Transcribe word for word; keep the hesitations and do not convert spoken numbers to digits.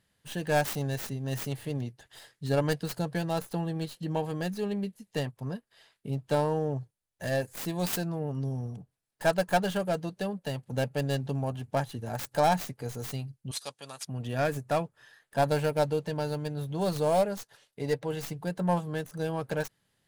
chegar assim nesse, nesse infinito. Geralmente os campeonatos têm um limite de movimentos e um limite de tempo, né? Então, é, se você não, não... Cada, cada jogador tem um tempo, dependendo do modo de partida. As clássicas, assim, dos campeonatos mundiais e tal, cada jogador tem mais ou menos duas horas e depois de cinquenta movimentos ganha um acréscimo